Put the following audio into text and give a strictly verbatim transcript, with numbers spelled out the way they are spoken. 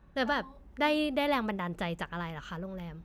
แล้วแบบได้ได้แรงบันดาลใจจากอะไรเหรอคะโรงแรม